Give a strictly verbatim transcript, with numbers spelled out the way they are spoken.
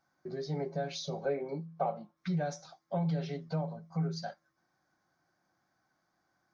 Le deuxième étage sont réunis par des pilastres engagés d'ordre colossal.